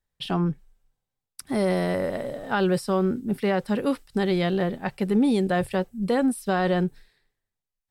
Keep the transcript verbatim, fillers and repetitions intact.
som eh, Alvesson med flera tar upp när det gäller akademin, därför att den sfären